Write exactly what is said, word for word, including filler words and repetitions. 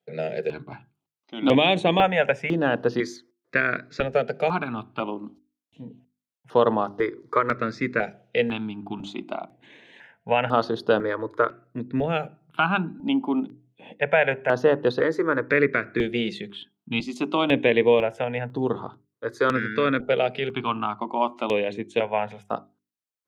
mennään eteenpäin. Kyllä. No mä oon samaa mieltä siinä, että siis tää, sanotaan, että kahden ottelun formaatti, kannatan sitä ennemmin kuin sitä vanhaa systeemiä, mutta, mutta mua vähän niin kuin epäilyttää se, että jos se ensimmäinen peli päättyy viisi yksi, niin sitten se toinen peli voi olla, että se on ihan turha. Että se on, että toinen pelaa kilpikonnaa koko ottelu ja sitten se on vaan sellaista